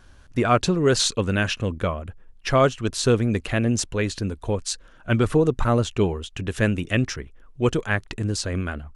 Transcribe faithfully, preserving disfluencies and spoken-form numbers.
The artillerists of the National Guard, charged with serving the cannons placed in the courts and before the palace doors to defend the entry, were to act in the same manner.